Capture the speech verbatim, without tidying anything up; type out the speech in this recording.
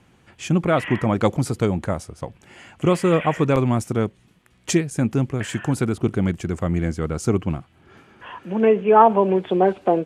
Și nu prea ascultăm, adică cum să stau eu în casă. Sau... Vreau să aflu de la dumneavoastră ce se întâmplă și cum se descurcă medicii de familie în ziua de azi. Sărut una! Bună ziua, vă mulțumesc pentru